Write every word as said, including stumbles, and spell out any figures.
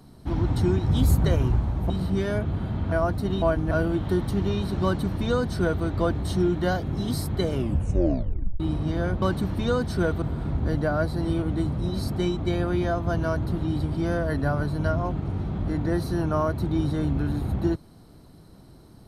To East Day. Here uh, today, uh, today is go to field trip. We go to the East Day. Here go to field trip. And that was the East Day area of an to these here. And that was now. This is not to these.